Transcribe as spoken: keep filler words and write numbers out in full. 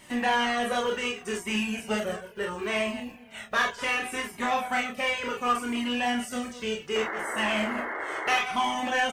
Dies of a big disease with a little name. By chance his girlfriend came across a needle and soon she did the same. Back home